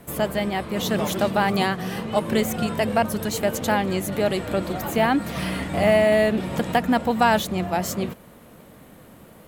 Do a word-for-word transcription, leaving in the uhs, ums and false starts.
Sadzenia, pierwsze rusztowania, opryski, tak bardzo doświadczalnie, zbiory i produkcja. To tak na poważnie właśnie.